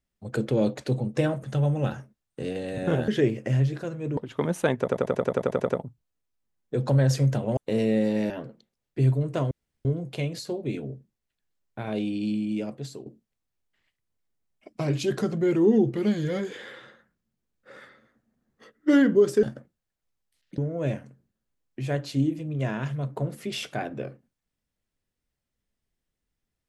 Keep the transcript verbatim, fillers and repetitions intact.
Que eu tô, que tô com tempo, então vamos lá. É, Jay, é a dica número. Pode começar então. Então, então, então, então, então. Eu começo então. Vamos lá. É, Pergunta um, quem sou eu? Aí a pessoa. A dica número um, peraí, ai. Ai, você. Um é, já tive minha arma confiscada.